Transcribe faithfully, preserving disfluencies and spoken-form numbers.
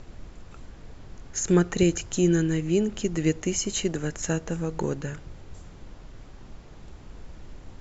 смотреть киноновинки две тысячи двадцатого года